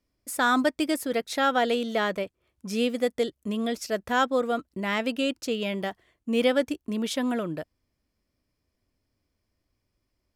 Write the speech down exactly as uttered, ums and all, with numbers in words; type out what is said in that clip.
സാമ്പത്തിക സുരക്ഷാവലയില്ലാതെ ജീവിതത്തിൽ നിങ്ങൾ ശ്രദ്ധാപൂർവ്വം നാവിഗേറ്റ് ചെയ്യേണ്ട നിരവധി നിമിഷങ്ങളുണ്ട്.